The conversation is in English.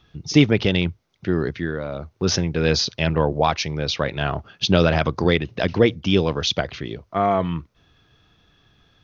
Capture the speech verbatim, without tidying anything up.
Steve McKinney, if you're if you're uh, listening to this and or watching this right now, just know that I have a great a great deal of respect for you. Um,